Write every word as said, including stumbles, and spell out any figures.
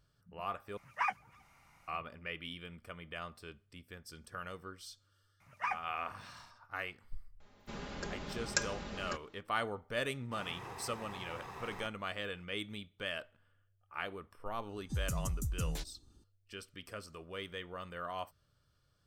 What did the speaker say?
a lot of field, um, and maybe even coming down to defense and turnovers. Uh, I I just don't know. If I were betting money, if someone, you know, put a gun to my head and made me bet, I would probably bet on the Bills just because of the way they run their offense.